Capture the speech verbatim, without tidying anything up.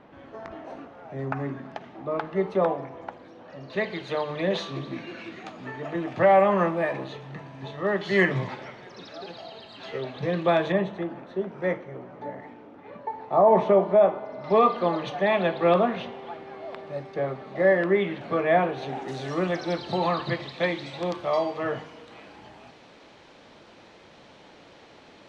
And we about get your tickets on this, and you can be the proud owner of that. It's, it's very beautiful. So if anybody's interested, see Becky over there. I also got a book on the Stanley Brothers that uh, Gary Reed has put out. It's a, it's a really good four hundred fifty page book, all their